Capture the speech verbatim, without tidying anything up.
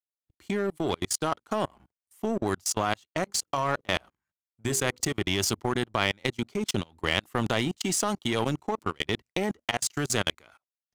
purevoice.com forward slash XRM. This activity is supported by an educational grant from Daiichi Sankyo Incorporated and AstraZeneca.